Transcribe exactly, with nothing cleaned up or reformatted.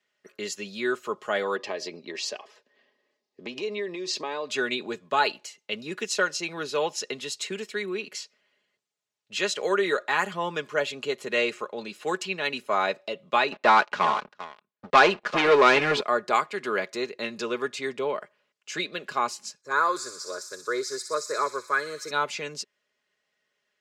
is the year for prioritizing yourself. Begin your new smile journey with Byte, and you could start seeing results in just two to three weeks. Just order your at-home impression kit today for only fourteen ninety-five at byte dot com. Byte clear liners are doctor-directed and delivered to your door. Treatment costs thousands less than braces, plus they offer financing options.